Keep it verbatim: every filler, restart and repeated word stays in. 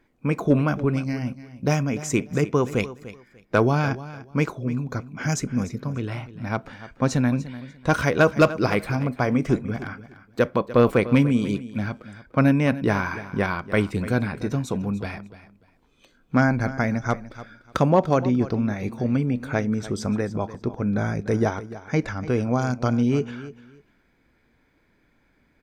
ไม่คุ้มอ่ะพูดง่ายๆได้มาอีกสิบได้เพอร์เฟคแต่ว่าไม่คุ้มกับห้าสิบหน่วยที่ต้องไปแลกนะครับเพราะฉะนั้นถ้าใครแล้วหลายครั้งมันไปไม่ถึงด้วยอ่ะจะเพอร์เฟคไม่มีอีกนะครับเพราะนั้นเนี่ยอย่าอย่าไปถึงขนาดที่ต้องสมบูรณ์แบบมาอันถัดไปนะครับคำว่าพอดีอยู่ตรงไหนคงไม่มีใครมีสูตรสำเร็จบอกกับทุกคนได้แต่อยากให้ถามตัวเองว่าตอนนี้